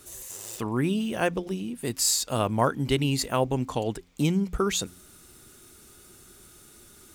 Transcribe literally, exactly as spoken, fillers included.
three, I believe. It's uh, Martin Denny's album called In Person.